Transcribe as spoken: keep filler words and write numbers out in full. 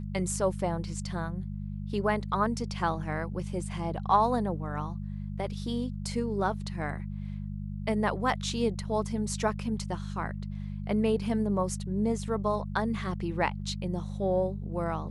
and so found his tongue, he went on to tell her, with his head all in a whirl, that he, too, loved her, and that what she had told him struck him to the heart and made him the most miserable, unhappy wretch in the whole world.